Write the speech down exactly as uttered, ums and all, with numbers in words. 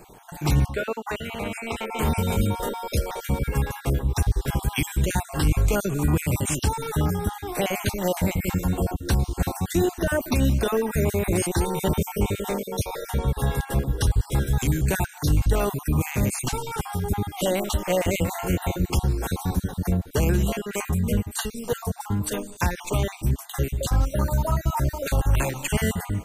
Go away. You got me going. Hey, you got me going. You got me going. Hey, well, you led me to the water I drank. I drank